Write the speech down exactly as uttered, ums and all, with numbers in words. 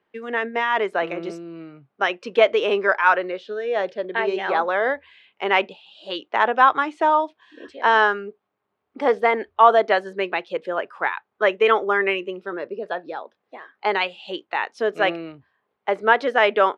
do when I'm mad is, like, mm. I just, like, to get the anger out initially, I tend to be I a yell. yeller, and I hate that about myself. Me too. Um, because then all that does is make my kid feel like crap. Like, they don't learn anything from it because I've yelled. Yeah. And I hate that. So it's like, mm. as much as I don't